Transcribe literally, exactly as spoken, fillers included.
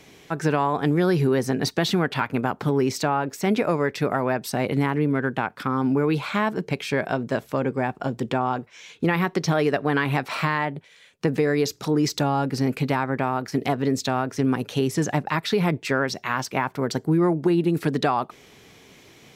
dogs at all, and really who isn't, especially when we're talking about police dogs, send you over to our website, anatomy murder dot com, where we have a picture of the photograph of the dog. You know, I have to tell you that when I have had the various police dogs and cadaver dogs and evidence dogs in my cases, I've actually had jurors ask afterwards, like, we were waiting for the dog.